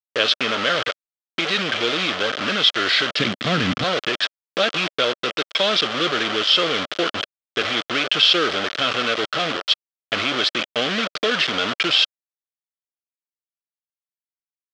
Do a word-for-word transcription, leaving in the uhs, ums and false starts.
as in America. He didn't believe that ministers should take part in politics, but he felt that the cause of liberty was so important that he agreed to serve in the Continental Congress, and he was the only clergyman to serve.